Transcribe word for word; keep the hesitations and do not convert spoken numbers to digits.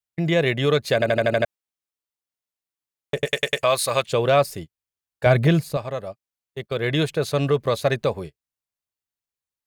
India ରେଡିଓର channel ଛଅ ଶହ ଚୌରାଅଶି କାର୍ଗିଲ ସହରର ଏକ ରେଡିଓ ଷ୍ଟେସନରୁ ପ୍ରସାରିତ ହୁଏ।